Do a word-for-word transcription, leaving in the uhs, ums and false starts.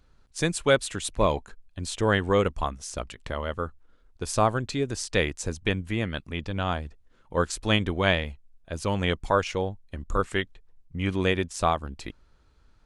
Since Webster spoke, and Story wrote upon the subject, however, the sovereignty of the states has been vehemently denied, or explained away, as only a partial, imperfect, mutilated sovereignty.